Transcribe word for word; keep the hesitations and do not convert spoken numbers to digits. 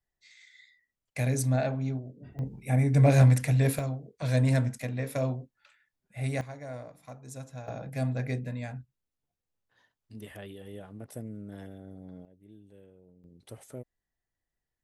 كاريزما قوي، ويعني دماغها متكلفة وأغانيها متكلفة، وهي حاجة في حد ذاتها جامدة جدا يعني. دي حقيقة، هي عامة آه، دي التحفة.